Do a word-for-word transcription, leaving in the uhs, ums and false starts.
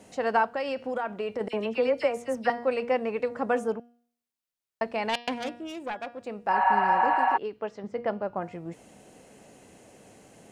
शरद, आपका ये पूरा अपडेट देने के लिए। तो एक्सिस बैंक को लेकर नेगेटिव खबर जरूर का कहना है कि ज्यादा कुछ इम्पैक्ट नहीं होगा क्योंकि एक परसेंट से कम का कंट्रीब्यूशन